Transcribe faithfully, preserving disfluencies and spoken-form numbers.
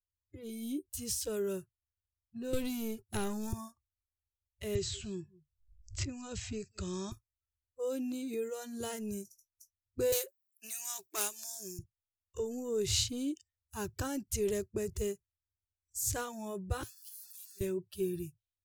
Èyí ti sọ̀rọ̀ lórí àwọn ẹ̀sùn tí wọ́n fi kàn án. Ó ní irọ́ ńlá ni pé ni wọ́n pa mọ́ òun. Òun ò ṣí àkáǹtì rẹpẹtẹ sáwọn báǹkì ilẹ̀ òkèèrè.